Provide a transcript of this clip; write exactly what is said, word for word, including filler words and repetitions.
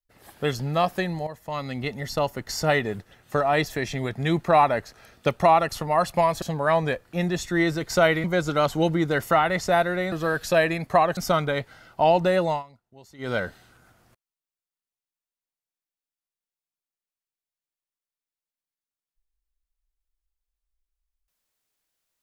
There's nothing more fun than getting yourself excited for ice fishing with new products. The products from our sponsors from around the industry is exciting. Visit us. We'll be there Friday, Saturday. Those are exciting. Products Sunday, all day long. We'll see you there.